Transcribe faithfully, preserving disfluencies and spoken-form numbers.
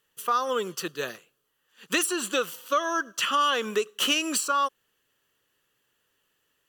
following today. This is the third time that King Solomon